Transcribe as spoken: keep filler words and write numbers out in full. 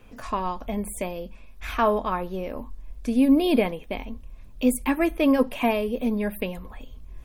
call and say, "How are you? Do you need anything? Is everything okay in your family?"